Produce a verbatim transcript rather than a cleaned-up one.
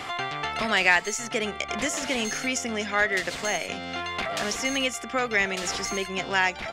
Oh my god, this is getting this is getting increasingly harder to play. I'm assuming it's the programming that's just making it lag.